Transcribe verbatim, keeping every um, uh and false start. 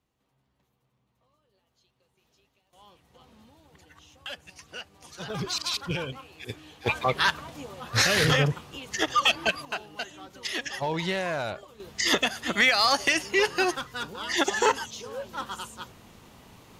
Oh yeah. We all hit you.